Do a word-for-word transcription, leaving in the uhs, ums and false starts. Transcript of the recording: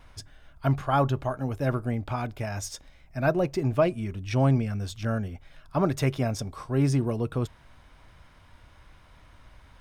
I'm proud to partner with Evergreen Podcasts, and I'd like to invite you to join me on this journey. I'm going to take you on some crazy roller coaster.